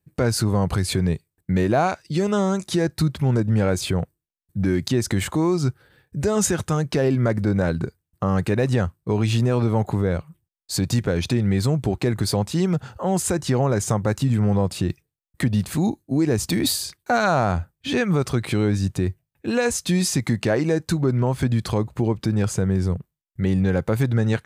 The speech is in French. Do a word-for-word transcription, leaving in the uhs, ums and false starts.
pas souvent impressionné. Mais là, il y en a un qui a toute mon admiration. De qui est-ce que je cause ? D'un certain Kyle MacDonald, un Canadien, originaire de Vancouver. Ce type a acheté une maison pour quelques centimes en s'attirant la sympathie du monde entier. Que dites-vous ? Où est l'astuce ? Ah, j'aime votre curiosité. L'astuce, c'est que Kyle a tout bonnement fait du troc pour obtenir sa maison. Mais il ne l'a pas fait de manière